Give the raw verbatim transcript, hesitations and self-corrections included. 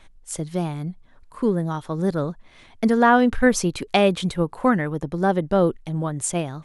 said Van, cooling off a little, and allowing Percy to edge into a corner with a beloved boat and one sail.